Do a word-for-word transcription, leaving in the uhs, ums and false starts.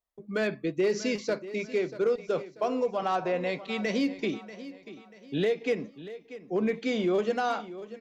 में विदेशी शक्ति के विरुद्ध पंग बना देने की नहीं थी, लेकिन उनकी योजना